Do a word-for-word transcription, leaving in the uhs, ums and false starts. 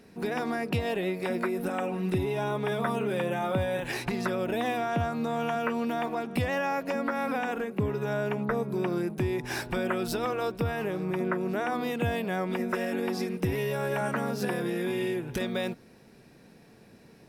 Que me quiere y que quizá algún día me volverá a ver. Y yo regalando la luna a cualquiera que me haga recordar un poco de ti. Pero solo tú eres mi luna, mi reina, mi cielo. Y sin ti yo ya no sé vivir. Te inventé